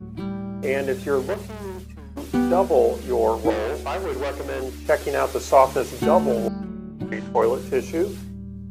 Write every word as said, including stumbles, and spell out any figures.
And if you're looking to double your rolls, I would recommend checking out the Softness Double toilet tissue.